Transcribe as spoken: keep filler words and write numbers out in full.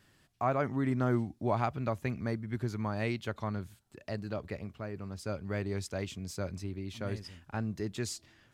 I don't really know what happened. I think maybe because of my age, I kind of ended up getting played on a certain radio station, certain T V shows. Amazing. And it just,